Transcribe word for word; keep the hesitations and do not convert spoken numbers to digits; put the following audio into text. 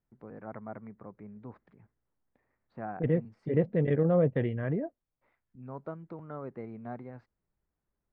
y poder armar mi propia industria. O sea, ¿Quieres, en sí, quieres tener una veterinaria? no tanto una veterinaria,